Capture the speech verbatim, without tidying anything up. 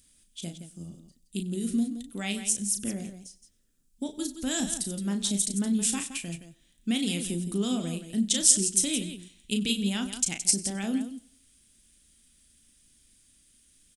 Jedford, in movement, grace and spirit. What was birth to a Manchester manufacturer, many of whom glory, and justly too, in being the architects of their own